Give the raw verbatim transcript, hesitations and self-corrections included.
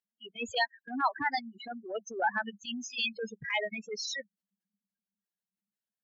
比那些很好看的女生博主啊，他们精心就是拍的那些视频。